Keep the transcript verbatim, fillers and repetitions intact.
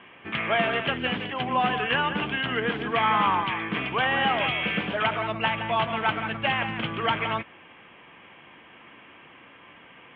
Well, he's just in school, all he loves to do is rock. Well, they rock on the blackboard, they rock on the desk, they're rocking on